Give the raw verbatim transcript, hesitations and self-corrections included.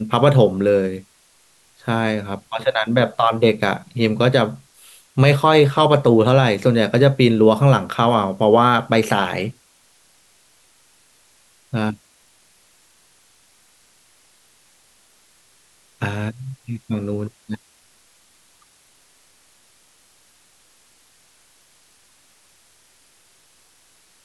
พระประถมเลยใช่ครับเพราะฉะนั้นแบบตอนเด็กอ่ะฮิมก็จะไม่ค่อยเข้าประตูเท่าไหร่ส่วนใหญ่ก็จะปีนรั้วข้างหลังเข้าเอาเพราะว่าไปสายนะอ่าฝั่งนู้น